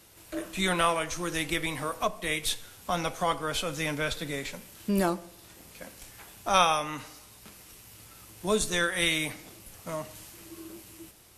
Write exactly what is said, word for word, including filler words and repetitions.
To your knowledge, were they giving her updates on the progress of the investigation? No. Okay. Um, was there a, well,